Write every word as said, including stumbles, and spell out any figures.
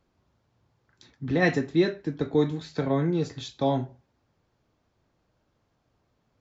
Блядь, ответ ты такой двухсторонний, если что.